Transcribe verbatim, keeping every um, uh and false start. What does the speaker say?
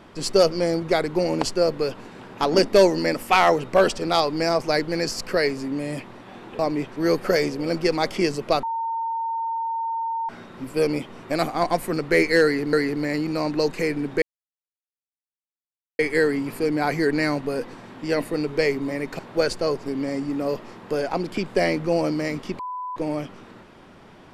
And stuff, man, we got it going and stuff, but I looked over, man, the fire was bursting out, man. I was like, man, this is crazy, man. I mean, real crazy, man. Let me get my kids up out the you feel me? And I, I'm from the Bay Area, man. You know I'm located in the Bay Area, you feel me, out here now, but yeah, I'm from the Bay, man. They call West Oakland, man, you know. But I'm gonna keep things going, man, keep going.